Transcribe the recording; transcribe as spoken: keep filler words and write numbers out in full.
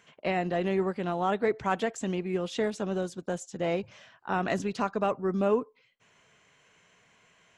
And I know you're working on a lot of great projects, and maybe you'll share some of those with us today um, as we talk about remote